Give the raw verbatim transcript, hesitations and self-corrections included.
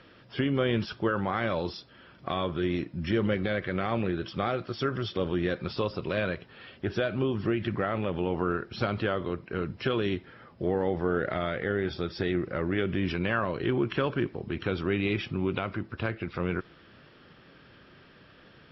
three million square miles of the geomagnetic anomaly that's not at the surface level yet in the South Atlantic, if that moved right to ground level over Santiago, uh, Chile, or over uh, areas, let's say uh, Rio de Janeiro, it would kill people because radiation would not be protected from it.